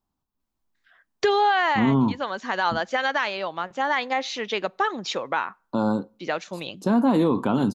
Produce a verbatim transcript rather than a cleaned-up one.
对，你嗯，怎么猜到的？加拿大也有吗？加拿大应该是这个棒球吧，呃，比较出名。加拿大也有橄榄